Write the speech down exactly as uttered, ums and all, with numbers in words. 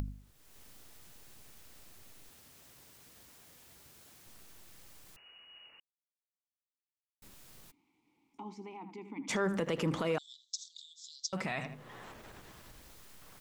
Oh, so they have different turf that they can play on. Okay.